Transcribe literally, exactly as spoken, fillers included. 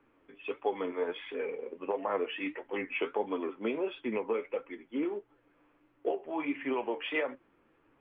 τις επόμενες εβδομάδες ή το πολύ τους επόμενους μήνες, στην οδό Επταπηργίου, όπου η φιλοδοξία